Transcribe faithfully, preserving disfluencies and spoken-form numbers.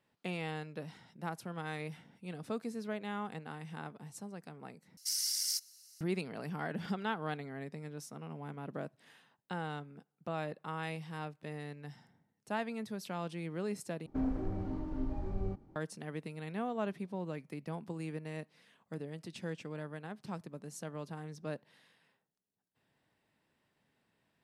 And that's where my, you know, focus is right now. And I have, it sounds like I'm like breathing really hard. I'm not running or anything. I just, I don't know why I'm out of breath. Um, but I have been diving into astrology, really studying arts and everything. And I know a lot of people, like, they don't believe in it or they're into church or whatever. And I've talked about this several times, but